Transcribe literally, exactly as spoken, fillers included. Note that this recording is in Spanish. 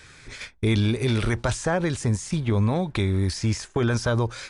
el, el repasar el sencillo, ¿no? Que sí fue lanzado